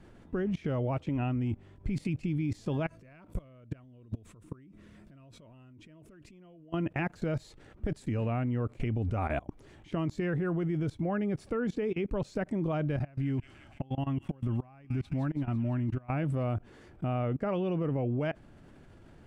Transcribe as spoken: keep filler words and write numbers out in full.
Bridge, uh, watching on the P C T V Select app, uh, downloadable for free, and also on channel thirteen oh one Access Pittsfield on your cable dial. Sean Sayre here with you this morning. It's Thursday, April second. Glad to have you along for the ride this morning on Morning Drive. Uh, uh, got a little bit of a wet